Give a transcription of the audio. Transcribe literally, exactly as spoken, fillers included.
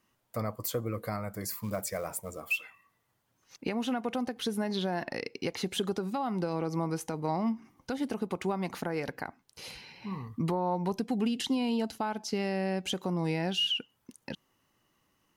to na potrzeby lokalne to jest Fundacja Las na Zawsze. Ja muszę na początek przyznać, że jak się przygotowywałam do rozmowy z tobą, to się trochę poczułam jak frajerka. Hmm. Bo, bo ty publicznie i otwarcie przekonujesz,